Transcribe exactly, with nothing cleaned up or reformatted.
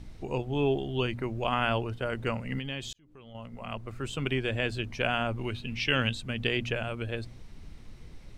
a little, like a while without going. I mean, that's super long while, but for somebody that has a job with insurance, my day job has